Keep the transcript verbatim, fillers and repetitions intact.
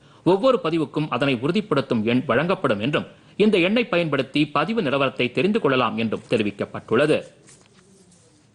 ஒவ்வொரு பதிவுக்கும் அதனை உறுதிப்படுத்தும் எண் வழங்கப்படும் என்றும் இந்த எண்ணை பயன்படுத்தி பதிவு நிலவரத்தை தெரிந்து கொள்ளலாம் என்றும் தெரிவிக்கப்பட்டுள்ளது.